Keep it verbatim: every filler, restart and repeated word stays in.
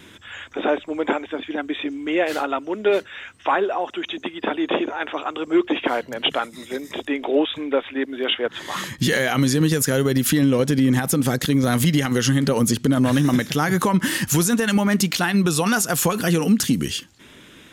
Das heißt, momentan ist das wieder ein bisschen mehr in aller Munde, weil auch durch die Digitalität einfach andere Möglichkeiten entstanden sind, den Großen das Leben sehr schwer zu machen. Ich äh, amüsiere mich jetzt gerade über die vielen Leute, die einen Herzinfarkt kriegen, sagen, wie, die haben wir schon hinter uns, ich bin da noch nicht mal mit klargekommen. Wo sind denn im Moment die Kleinen besonders erfolgreich und umtriebig?